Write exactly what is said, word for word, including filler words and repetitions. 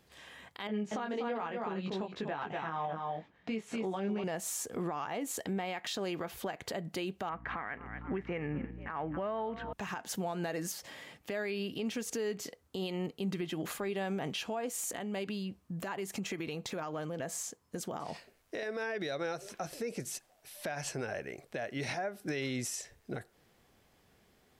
And Simon, in your article, you talked about how this loneliness rise may actually reflect a deeper current within our world, perhaps one that is very interested in individual freedom and choice, and maybe that is contributing to our loneliness as well. Yeah, maybe. I mean, I, th- I think it's fascinating that you have these, you know,